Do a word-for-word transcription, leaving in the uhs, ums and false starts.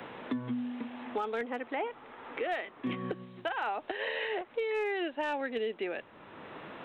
Want to learn how to play it? Good. So, here's how we're going to do it.